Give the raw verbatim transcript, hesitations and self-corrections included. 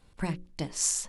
practice.